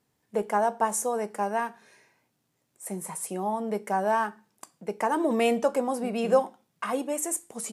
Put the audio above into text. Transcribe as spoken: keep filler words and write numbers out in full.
de cada paso, de cada sensación, de cada, de cada momento que hemos vivido. Uh-huh. Hay veces positivas